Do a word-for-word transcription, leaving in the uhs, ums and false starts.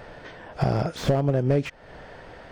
Uh, so I'm going to make